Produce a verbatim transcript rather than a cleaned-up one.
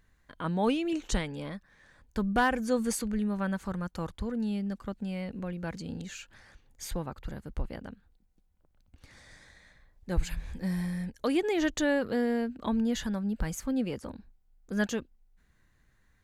A moje milczenie to bardzo wysublimowana forma tortur, niejednokrotnie boli bardziej niż słowa, które wypowiadam. Dobrze. O jednej rzeczy o mnie, szanowni państwo, nie wiedzą. Znaczy,